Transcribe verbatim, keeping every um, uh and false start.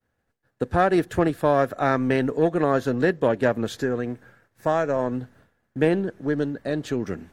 The party of twenty-five armed men, organised and led by Governor Stirling, fired on men, women and children.